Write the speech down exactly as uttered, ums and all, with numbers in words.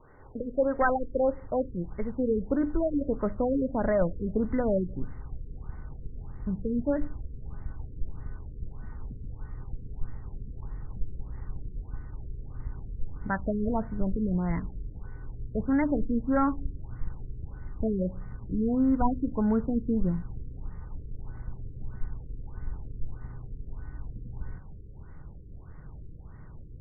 va a ser igual a tres x, es decir, el triple de lo que costó el desarrollo, el triple de x. Entonces, va a ser de la siguiente manera. Es un ejercicio pues, muy básico, muy sencillo.